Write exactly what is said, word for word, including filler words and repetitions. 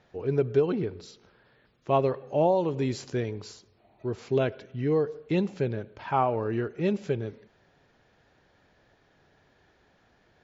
in the billions. Father, all of these things reflect your infinite power, your infinite